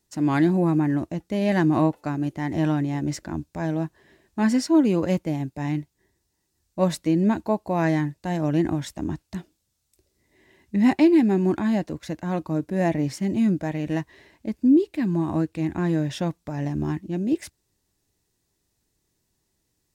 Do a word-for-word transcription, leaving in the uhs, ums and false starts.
Mä oon jo huomannut, ettei elämä olekaan mitään elonjäämiskamppailua, vaan se soljuu eteenpäin. Ostin mä koko ajan tai olin ostamatta. Yhä enemmän mun ajatukset alkoi pyöriä sen ympärillä, että mikä mua oikein ajoi shoppailemaan ja miksi